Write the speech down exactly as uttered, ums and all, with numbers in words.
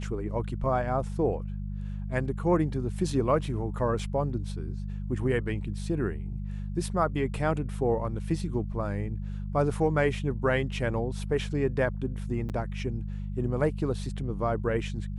actually occupy our thought, and according to the physiological correspondences which we have been considering, this might be accounted for on the physical plane by the formation of brain channels specially adapted for the induction in a molecular system of vibrations